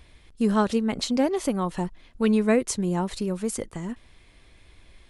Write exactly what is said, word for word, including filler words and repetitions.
You hardly mentioned anything of her when you wrote to me after your visit there.